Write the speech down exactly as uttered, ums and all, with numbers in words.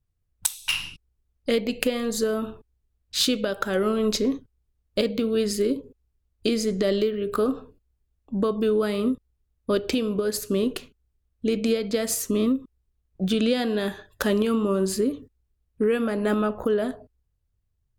Eddie Kenzo, Sheebah Karungi, Eddie Wizzy, Eazy Da Lyrical, Bobi Wine, Otim Bosmic, Lydia Jasmine, Juliana Kanyomozi, Rema Namakula,